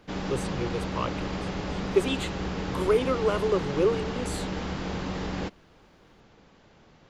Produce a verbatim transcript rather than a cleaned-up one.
listen to this podcast. Because each greater level of willingness